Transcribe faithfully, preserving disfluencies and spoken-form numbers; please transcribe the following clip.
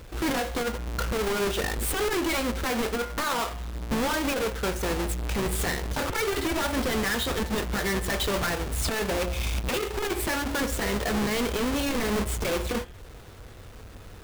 predator coercion. Someone getting pregnant without one of the other person's consent. According to the two thousand ten National Intimate Partner and Sexual Violence Survey, eight point seven percent of men in the United States